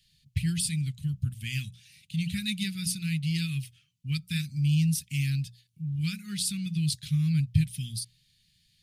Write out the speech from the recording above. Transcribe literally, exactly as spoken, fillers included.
piercing the corporate veil. Can you kind of give us an idea of what that means and what are some of those common pitfalls?